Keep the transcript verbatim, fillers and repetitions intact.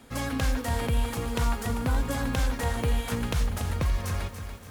Мандарин, много-много мандарин.